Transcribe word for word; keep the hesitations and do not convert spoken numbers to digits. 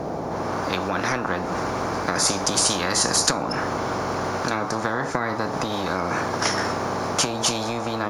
a one hundred uh, C T C S stone. Now to verify that the uh, K G U V